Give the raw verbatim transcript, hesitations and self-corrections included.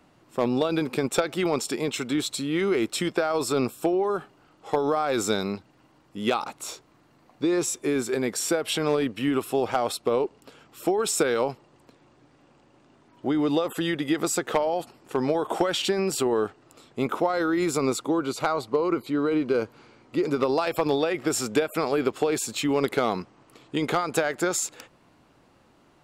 from London, Kentucky wants to introduce to you a two thousand four Horizon yacht. This is an exceptionally beautiful houseboat for sale. We would love for you to give us a call for more questions or inquiries on this gorgeous houseboat. If you're ready to get into the life on the lake, this is definitely the place that you want to come. You can contact us